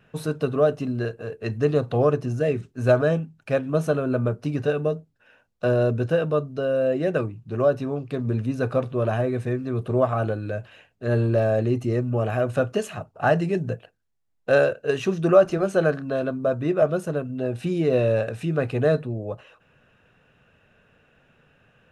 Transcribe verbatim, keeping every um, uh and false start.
بص انت دلوقتي ال- الدنيا اتطورت ازاي. زمان كان مثلا لما بتيجي تقبض آه، بتقبض آه، يدوي. دلوقتي ممكن بالفيزا كارت ولا حاجه، فاهمني، بتروح على الاي تي ام ولا حاجه فبتسحب عادي جدا. آه، شوف دلوقتي مثلا لما بيبقى مثلا في آه، في ماكينات